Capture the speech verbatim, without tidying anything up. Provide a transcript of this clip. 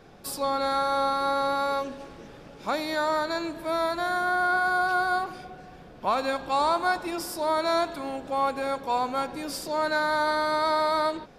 الصلاة حي على الفلاح قد قامت الصلاة قد قامت الصلاة